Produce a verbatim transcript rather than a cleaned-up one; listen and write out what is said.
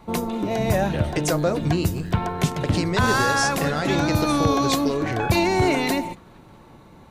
Yeah. yeah. It's about me. I came into this and I didn't get the full disclosure.